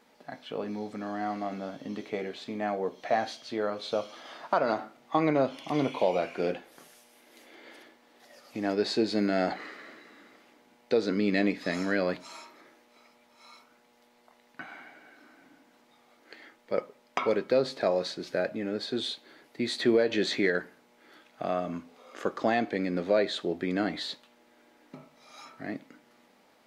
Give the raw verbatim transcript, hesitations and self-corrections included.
actually moving around on the indicator. See, now we're past zero, so I don't know. I'm gonna I'm gonna call that good. You know, this isn't a doesn't mean anything really, but what it does tell us is that, you know, this is these two edges here um, for clamping in the vise will be nice, right?